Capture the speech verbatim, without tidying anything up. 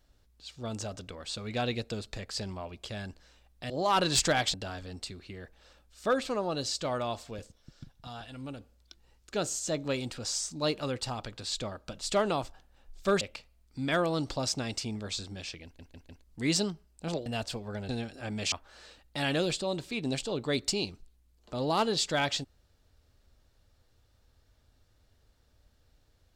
Just runs out the door. So we got to get those picks in while we can. And a lot of distraction to dive into here. First one I want to start off with, uh, and I'm going to it's going to segue into a slight other topic to start. But starting off, first pick, Maryland plus nineteen versus Michigan. Reason? There's a and that's what we're going to do at Michigan. And I know they're still undefeated, and they're still a great team. But a lot of distraction.